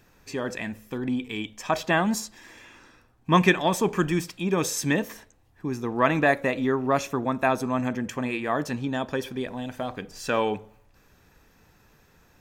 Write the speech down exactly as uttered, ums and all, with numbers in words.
yards and thirty-eight touchdowns. Monken also produced Ito Smith, who was the running back that year, rushed for one thousand one hundred twenty-eight yards, and he now plays for the Atlanta Falcons. So